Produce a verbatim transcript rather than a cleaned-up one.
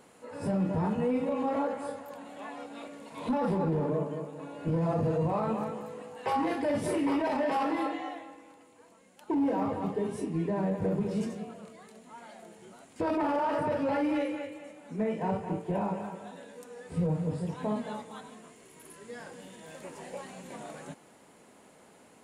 संतान नहीं तो महाराज। हाँ या भगवान, ये कैसी लीला है मालिक, ये आपकी कैसी लीला है प्रभु जी। तो महाराज बतलाइए, मैं आपकी क्या सेवा कर सकता हूँ।